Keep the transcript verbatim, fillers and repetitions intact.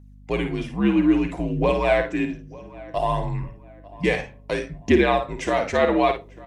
but it was really, really cool. Well acted. Um, yeah, I, get out and try try to watch